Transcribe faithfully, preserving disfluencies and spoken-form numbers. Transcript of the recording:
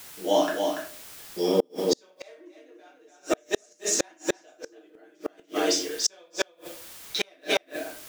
One. One. Whoa. So everything about this, like, this, this, that stuff is really right, right here. So, so Canada,